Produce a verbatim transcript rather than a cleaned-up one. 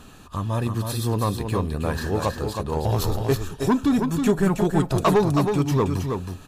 あまり仏像なんて興味がない人多かったですけど、あ、そうそう、え、本当に仏教系の高校行ったんですか？あ、僕仏教中学部。